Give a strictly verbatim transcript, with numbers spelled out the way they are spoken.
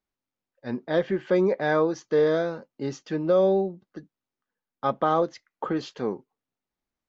And everything else there is to know about Crystal.